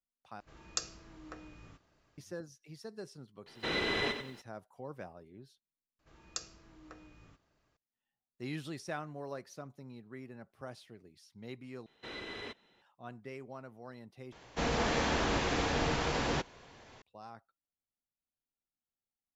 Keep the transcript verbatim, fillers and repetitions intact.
pile. He says he said this in his book. He says companies have core values. They usually sound more like something you'd read in a press release. Maybe you'll on day one of orientation. Plaque.